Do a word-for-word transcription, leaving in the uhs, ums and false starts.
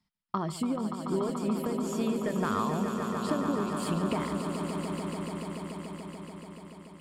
啊，是用逻辑分析的脑深入情感。